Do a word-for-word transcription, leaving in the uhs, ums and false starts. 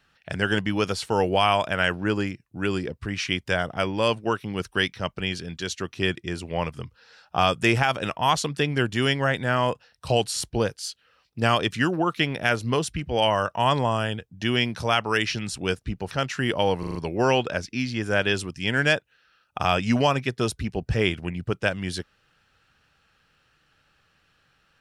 and they're going to be with us for a while, and I really, really appreciate that. I love working with great companies, and DistroKid is one of them. Uh, they have an awesome thing they're doing right now called Splits. Now, if you're working, as most people are, online, doing collaborations with people country all over the world, as easy as that is with the internet, uh, you want to get those people paid when you put that music